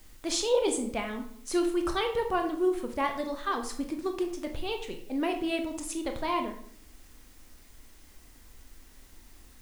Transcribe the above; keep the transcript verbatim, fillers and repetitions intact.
The shade isn't down, so if we climbed up on the roof of that little house, we could look into the pantry and might be able to see the platter.